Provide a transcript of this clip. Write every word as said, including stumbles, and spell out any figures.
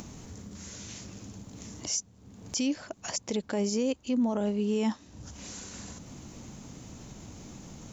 стих о стрекозе и муравье.